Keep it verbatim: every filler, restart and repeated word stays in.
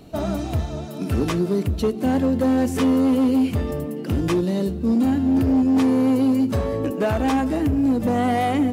ගොළු වෙච්ච තරුදාසේ කඳුලැල් පුනන්නේ දරා ගන්න බෑ